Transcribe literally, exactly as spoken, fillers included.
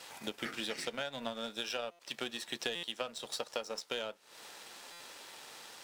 depuis plusieurs semaines. On en a déjà un petit peu discuté avec Ivan sur certains aspects